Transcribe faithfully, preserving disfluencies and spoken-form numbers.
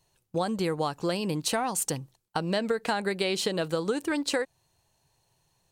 One Deer Walk Lane in Charleston, a member congregation of the Lutheran Church.